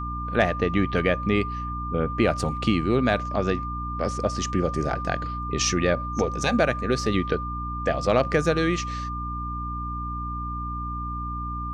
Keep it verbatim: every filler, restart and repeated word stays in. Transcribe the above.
lehet egy gyűjtögetni piacon kívül, mert az egy, az, azt is privatizálták. És ugye volt az embereknél, összegyűjtött te az alapkezelő is,